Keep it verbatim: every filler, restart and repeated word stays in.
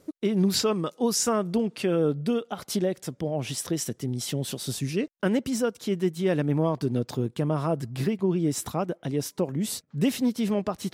Et nous sommes au sein donc de Artilect pour enregistrer cette émission sur ce sujet. Un épisode qui est dédié à la mémoire de notre camarade Grégory Estrade, alias Torlus, définitivement parti